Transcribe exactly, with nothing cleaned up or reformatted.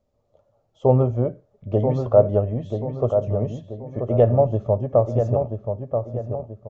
Son neveu, Gaius Rabirius Septimus, fut également défendu par Cicéron.